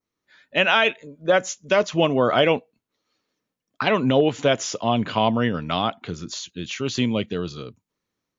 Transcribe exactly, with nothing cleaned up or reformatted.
And I that's that's one where I don't I don't know if that's on Comrie or not, because it's it sure seemed like there was a